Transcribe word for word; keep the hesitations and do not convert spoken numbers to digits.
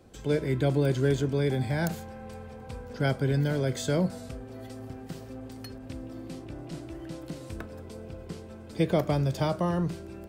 Split a double-edged razor blade in half, drop it in there like so. Pick up on the top arm,